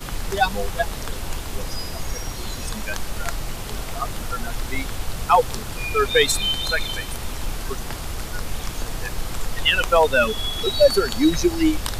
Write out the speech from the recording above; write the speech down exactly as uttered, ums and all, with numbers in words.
Yeah, I'm old. Some guys are turned out to be outfield, third baseman, second baseman. In the N F L, though, those guys are usually